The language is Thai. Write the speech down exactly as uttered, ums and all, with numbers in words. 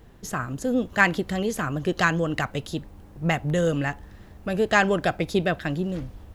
สามซึ่งการคิดครั้งที่สามมันคือการวนกลับไปคิดแบบเดิมแล้วมันคือการวนกลับไปคิดแบบครั้งที่หนึ่ง